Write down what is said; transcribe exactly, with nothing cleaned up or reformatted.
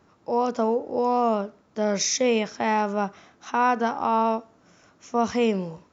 Although all the sheep have had of him,